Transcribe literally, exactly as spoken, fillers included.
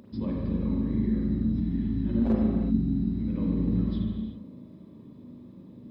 Like that over here. And then